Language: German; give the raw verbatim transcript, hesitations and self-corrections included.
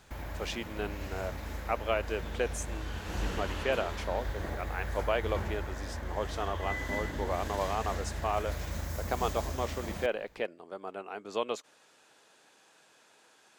verschiedenen äh, Abreiteplätzen sich mal die Pferde anschaut. Wenn man an einen vorbeigelockiert, du siehst einen Holsteiner Brand, einen Oldenburger, Hannoveraner, Westfale, da kann man doch immer schon die Pferde erkennen. Und wenn man dann einen besonders